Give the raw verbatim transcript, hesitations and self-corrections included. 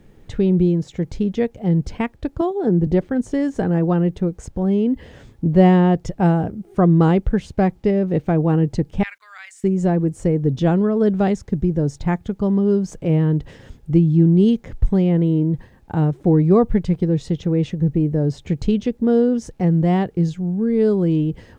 between being strategic and tactical and the differences. And I wanted to explain that uh, from my perspective, if I wanted to categorize these, I would say the general advice could be those tactical moves, and the unique planning uh, for your particular situation could be those strategic moves. And that is really